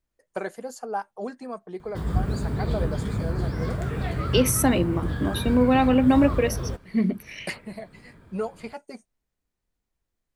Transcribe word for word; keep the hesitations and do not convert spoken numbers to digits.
¿Te refieres a la última película que acaban de sacar, la de la Sociedad de la Nieve? Esa misma. No soy muy buena con los nombres, pero es esa. No, fíjate